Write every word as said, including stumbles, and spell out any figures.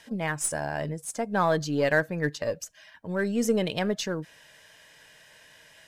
NASA and its technology at our fingertips, and we're using an amateur